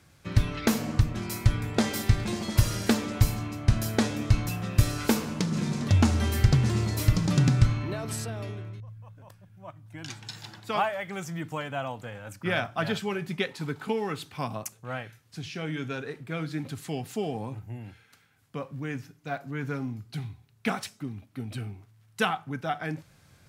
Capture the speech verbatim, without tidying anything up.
Now the sound. Oh my goodness. So I, I can listen to you play that all day. That's great. Yeah, I yeah. just wanted to get to the chorus part right. to show you that it goes into four four, mm-hmm. but with that rhythm, dum, gat, gun, gun, dum, da, with that end.